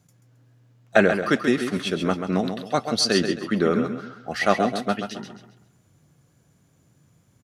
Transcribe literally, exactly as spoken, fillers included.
À leur côté fonctionnent maintenant trois conseils des Prud'hommes en Charente-Maritime.